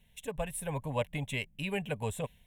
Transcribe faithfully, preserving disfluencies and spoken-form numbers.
పరిశ్రమకు వర్తించే ఈవెంట్ల కోసం